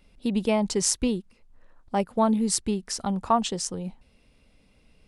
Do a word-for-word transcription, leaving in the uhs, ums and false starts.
He began to speak, like one who speaks unconsciously.